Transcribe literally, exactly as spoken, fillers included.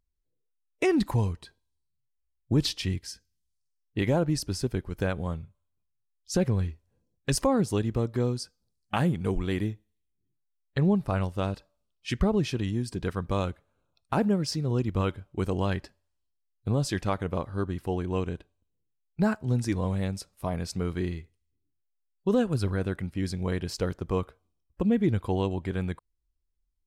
End quote. Which cheeks? You gotta be specific with that one. Secondly, as far as Ladybug goes, I ain't no lady. And one final thought, she probably should have used a different bug. I've never seen a ladybug with a light. Unless you're talking about Herbie Fully Loaded. Not Lindsay Lohan's finest movie. Well, that was a rather confusing way to start the book, but maybe Nicola will get in the